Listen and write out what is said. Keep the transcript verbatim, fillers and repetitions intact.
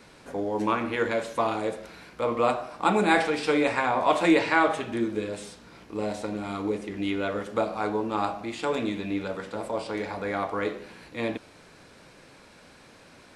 Four, mine here has five, blah, blah, blah. I'm going to actually show you how, I'll tell you how to do this lesson uh, with your knee levers, but I will not be showing you the knee lever stuff. I'll show you how they operate. And